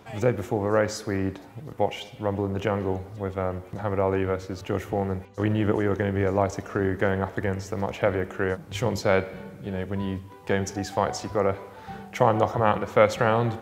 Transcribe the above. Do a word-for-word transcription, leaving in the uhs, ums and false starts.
The day before the race, we'd watched Rumble in the Jungle with um, Muhammad Ali versus George Foreman. We knew that we were going to be a lighter crew going up against a much heavier crew. Sean said, you know, when you go into these fights, you've got to try and knock them out in the first round.